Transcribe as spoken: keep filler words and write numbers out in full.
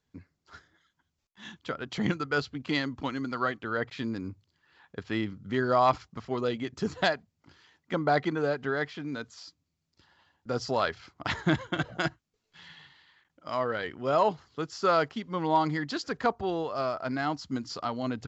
try to train them the best we can, point them in the right direction. And if they veer off before they get to that, come back into that direction, that's, that's life. All right. Well, let's uh, keep moving along here. Just a couple uh, announcements I wanted to